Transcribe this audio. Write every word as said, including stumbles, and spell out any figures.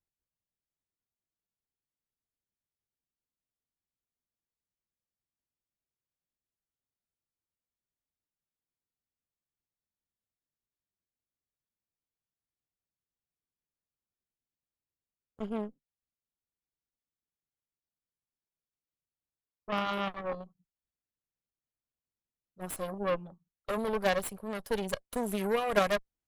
Uhum. Uau. Nossa, eu amo. Amo lugar assim com natureza. Tu viu a aurora